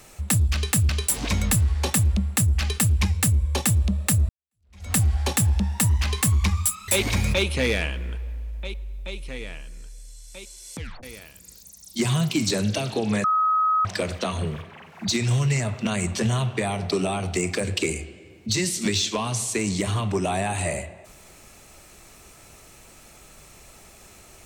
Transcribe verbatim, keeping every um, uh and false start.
A K N A K N A K N यहाँ की जनता को मैं करता हूँ, जिन्होंने अपना इतना प्यार दुलार देकर के जिस विश्वास से यहाँ बुलाया है।